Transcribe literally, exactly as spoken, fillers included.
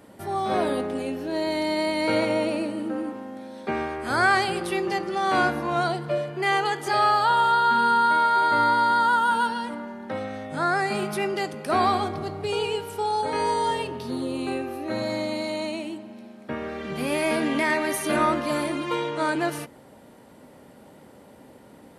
I dreamed that love would never die. I dreamed that God would be forgiving. Then I was young and unafraid.